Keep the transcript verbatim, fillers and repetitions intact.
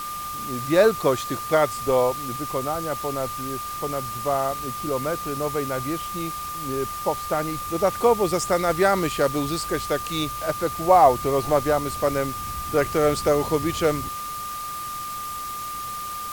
wielkość tych prac do wykonania, ponad, ponad dwa kilometry nowej nawierzchni powstanie. Dodatkowo zastanawiamy się, aby uzyskać taki efekt wow, to rozmawiamy z panem dyrektorem Staruchowiczem,